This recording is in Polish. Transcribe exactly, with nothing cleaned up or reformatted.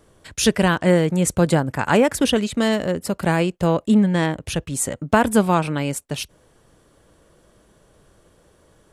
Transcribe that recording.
Przykra niespodzianka. A jak słyszeliśmy, co kraj to inne przepisy. Bardzo ważne jest też